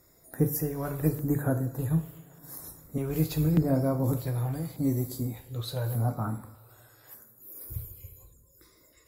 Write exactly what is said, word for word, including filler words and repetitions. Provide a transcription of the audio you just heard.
फिर से एक बार वृक्ष दिखा देती हूँ। ये वृक्ष मिल जाएगा बहुत जगह में। ये देखिए दूसरा जगह कहाँ,